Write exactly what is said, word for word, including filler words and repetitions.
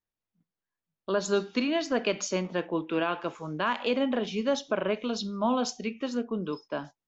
Les doctrines d'aquest centre cultural que fundà eren regides per regles molt estrictes de conducta.